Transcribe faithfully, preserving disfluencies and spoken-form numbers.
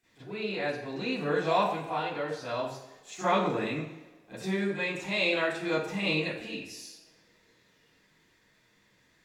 We as believers often find ourselves struggling to maintain or to obtain peace.